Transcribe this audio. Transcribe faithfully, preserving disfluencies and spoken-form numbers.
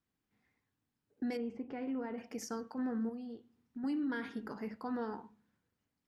Me dice que hay lugares que son como muy, muy mágicos, es como,